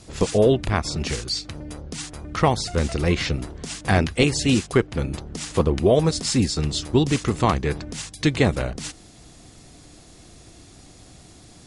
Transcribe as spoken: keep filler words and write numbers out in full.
for all passengers. Cross-ventilation and A C equipment for the warmest seasons will be provided together.